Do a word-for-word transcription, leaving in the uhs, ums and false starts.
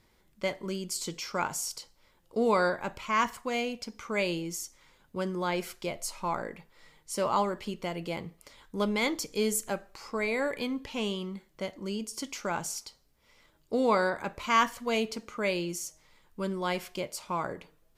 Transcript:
that leads to trust, or a pathway to praise when life gets hard. So I'll repeat that again. Lament is a prayer in pain that leads to trust, or a pathway to praise when life gets hard.